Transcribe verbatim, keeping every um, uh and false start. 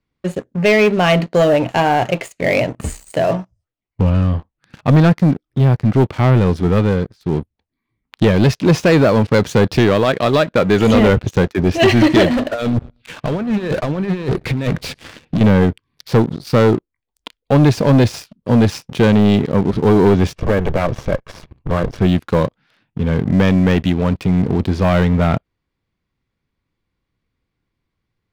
It was a very mind-blowing uh, experience. So, wow. I mean, I can, yeah, I can draw parallels with other sort of, yeah, let's let's save that one for episode two. I like I like that there's another episode to this. This is good. Um, I wanted to, I wanted to connect, you know, so so on this on this on this journey or, or, or this thread about sex, right? So you've got, you know, men maybe wanting or desiring that